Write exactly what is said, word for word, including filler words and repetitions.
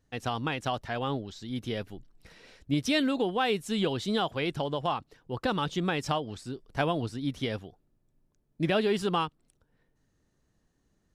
卖超卖超台湾五十 E T F。你今天如果外资有心要回头的话，我干嘛去卖超五十台湾五十 E T F？ 你了解意思吗？